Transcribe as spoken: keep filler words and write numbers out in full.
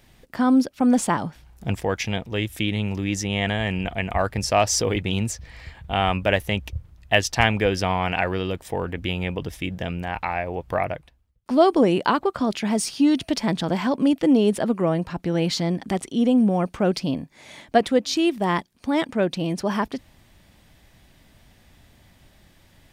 comes from the South. Unfortunately, feeding Louisiana and, and Arkansas soybeans. Um, but I think as time goes on, I really look forward to being able to feed them that Iowa product. Globally, aquaculture has huge potential to help meet the needs of a growing population that's eating more protein. But to achieve that, plant proteins will have to